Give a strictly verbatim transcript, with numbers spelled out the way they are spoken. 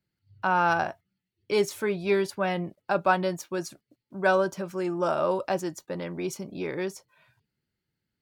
uh, is for years when abundance was relatively low, as it's been in recent years,